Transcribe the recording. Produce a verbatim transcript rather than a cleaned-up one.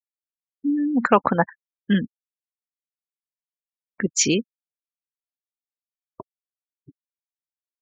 음 그렇구나. 음. 그치.